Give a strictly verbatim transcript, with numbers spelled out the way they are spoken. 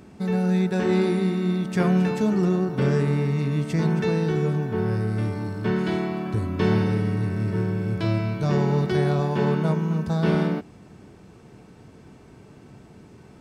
Nơi đây trong chốn lưu đầy trên quê hương này, từng ngày vẫn đau theo năm tháng.